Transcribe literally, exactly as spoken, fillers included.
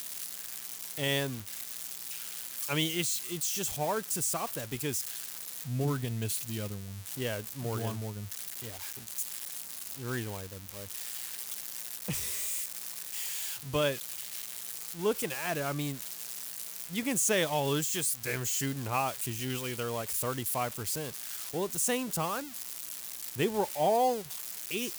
And, I mean, it's it's just hard to stop that because... Morgan missed the other one. Yeah, Morgan. Juwan Morgan. Yeah. It's the reason why he doesn't play. But looking at it, I mean, you can say, oh, it's just them shooting hot because usually they're like thirty-five percent. Well, at the same time, they were all eight,